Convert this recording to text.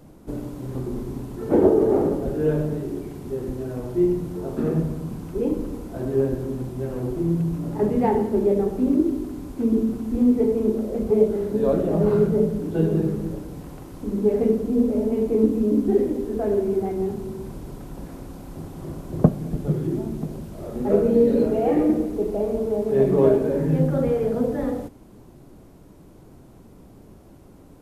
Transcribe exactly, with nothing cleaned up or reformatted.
Ada Janopin apa? Eh? Ada Janopin. Ada dah Janopin. Pin pin pin. Ya ya. Dia kan pin pin pin itu kalau dia nanya. Ada dia kan, kita ni. Dia kau dia rosa.